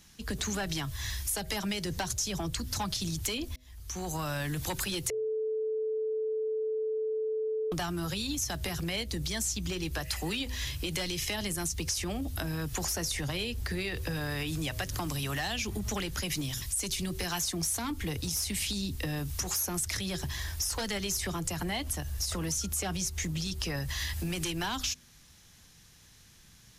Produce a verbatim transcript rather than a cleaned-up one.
et que tout va bien. Ça permet de partir en toute tranquillité pour euh, le propriétaire. Gendarmerie, ça permet de bien cibler les patrouilles et d'aller faire les inspections euh, pour s'assurer qu'il euh, n'y a pas de cambriolage ou pour les prévenir. C'est une opération simple, il suffit euh, pour s'inscrire soit d'aller sur Internet, sur le site service public euh, Mes Démarches,